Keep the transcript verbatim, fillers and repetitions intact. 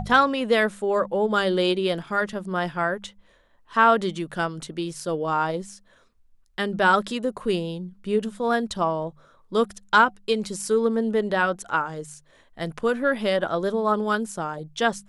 Tell me, therefore, O my lady and heart of my heart, how did you come to be so wise?" And Balki the queen, beautiful and tall, looked up into Suleiman bin Daud's eyes, and put her head a little on one side, just